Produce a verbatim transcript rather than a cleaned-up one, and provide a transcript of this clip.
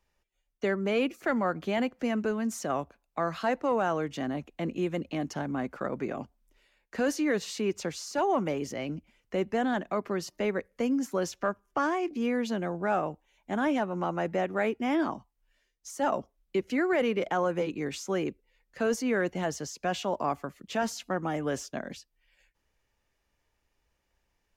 They're made from organic bamboo and silk, are hypoallergenic, and even antimicrobial. Cozy Earth sheets are so amazing. They've been on Oprah's favorite things list for five years in a row, and I have them on my bed right now. So if you're ready to elevate your sleep, Cozy Earth has a special offer for just for my listeners.